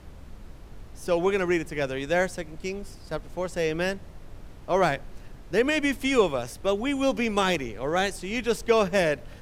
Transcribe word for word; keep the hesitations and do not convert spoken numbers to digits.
So we're going to read it together. Are you there? Second Kings chapter four. Say amen. All right. There may be few of us, but we will be mighty. All right. So you just go ahead